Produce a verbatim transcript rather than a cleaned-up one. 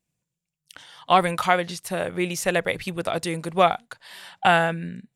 are encouraged to really celebrate people that are doing good work. Um,